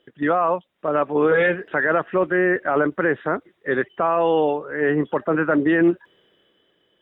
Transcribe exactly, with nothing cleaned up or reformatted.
privados para poder sacar a flote a la empresa. El Estado es importante también